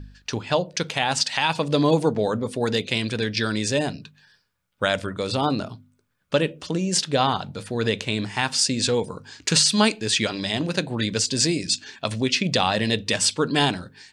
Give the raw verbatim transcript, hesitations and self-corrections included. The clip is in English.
to help to cast half of them overboard before they came to their journey's end. Bradford goes on, though. But it pleased God, before they came half seas over, to smite this young man with a grievous disease, of which he died in a desperate manner,